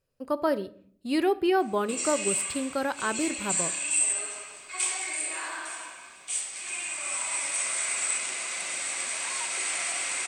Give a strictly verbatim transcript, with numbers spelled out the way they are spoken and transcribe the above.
ପରି ୟୁରୋପୀୟ ବଣିକ ଗୋଷ୍ଠୀଙ୍କର ଆବିର୍ଭାବ।